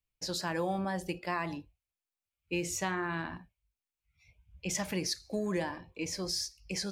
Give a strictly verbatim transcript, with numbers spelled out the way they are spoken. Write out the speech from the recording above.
esos aromas de Cali, esa, esa frescura, esos, esos